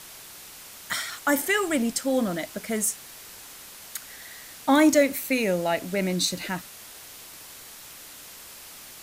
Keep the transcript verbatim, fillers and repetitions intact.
I feel really torn on it, because I don't feel like women should have